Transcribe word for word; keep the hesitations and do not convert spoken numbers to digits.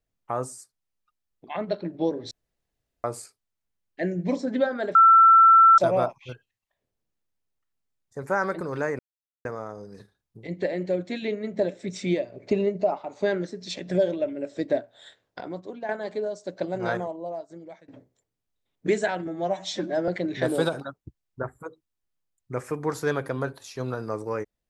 حصل. وعندك البورصه. حصل. ان البورصه دي بقى ملف بقى صراحه. عشان فيها اماكن انت قليله. ما انت انت قلت لي ان انت لفيت فيها، قلت لي ان انت حرفيا ما سبتش حته فيها غير لما لفيتها. ما تقول لي عنها كده يا اسطى، اتكلمنا عنها، ايوه. والله العظيم الواحد بيزعل من ما راحش الاماكن الحلوه لفيت دي. لفيت لفيت لفيت بورصه دي، ما كملتش يوم لان صغير.